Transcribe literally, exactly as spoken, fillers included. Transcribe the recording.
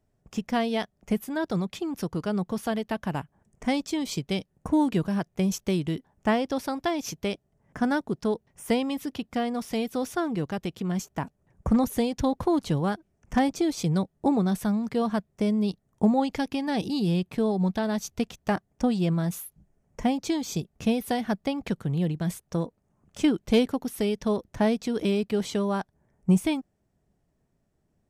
機械や鉄などの金属が残されたから、台中市で工業が発展している大都さん対して金具と精密機械の製造産業ができました。この製陶工場は台中市の主な産業発展に思いかけないいい影響をもたらしてきたと言えます。台中市経済発展局によりますと、旧帝国製陶台中営業所はにせん